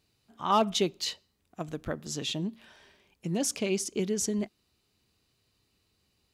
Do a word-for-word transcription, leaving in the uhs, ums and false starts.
object of the preposition. In this case, it is an